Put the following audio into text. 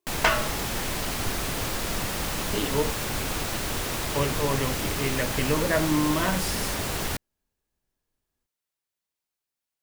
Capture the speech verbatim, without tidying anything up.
Sí, o, o, o lo, que, lo que logra más